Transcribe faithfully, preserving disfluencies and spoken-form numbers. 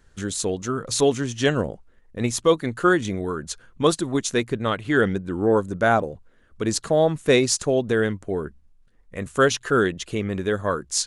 soldier's soldier, a soldier's general, and he spoke encouraging words, most of which they could not hear amid the roar of the battle, but his calm face told their import, and fresh courage came into their hearts.